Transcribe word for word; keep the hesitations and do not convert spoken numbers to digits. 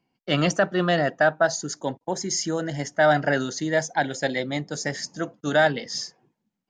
En esta primera etapa sus composiciones estaban reducidas a los elementos estructurales.